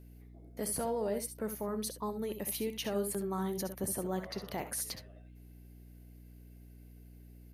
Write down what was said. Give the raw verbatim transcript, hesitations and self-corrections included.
The soloist performs only a few chosen lines of the selected text.